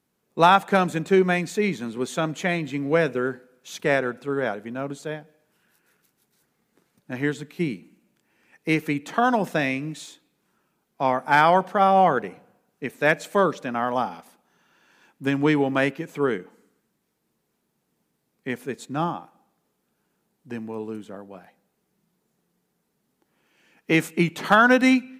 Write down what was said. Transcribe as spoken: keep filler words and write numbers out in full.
Life comes in two main seasons with some changing weather scattered throughout. Have you noticed that? Now here's the key. If eternal things are our priority, if that's first in our life, then we will make it through. If it's not, then we'll lose our way. If eternity